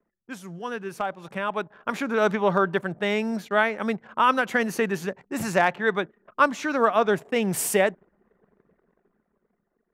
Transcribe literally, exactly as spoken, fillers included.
This is one of the disciples' account, but I'm sure that other people heard different things, right? I mean, I'm not trying to say this is, this is accurate, but I'm sure there were other things said.